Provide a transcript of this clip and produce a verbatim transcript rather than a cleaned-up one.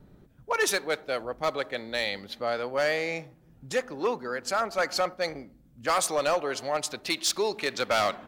What is it with the Republican names, by the way? Dick Lugar, it sounds like something Jocelyn Elders wants to teach school kids about.